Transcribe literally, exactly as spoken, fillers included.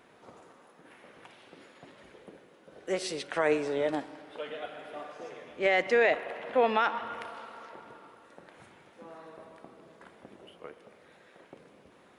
This is crazy, isn't it? Shall I get up and start singing? Yeah, do it. Go on, Matt.